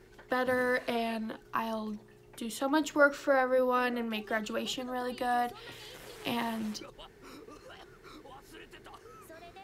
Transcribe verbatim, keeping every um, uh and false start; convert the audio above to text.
better, and I'll do so much work for everyone and make graduation really good. And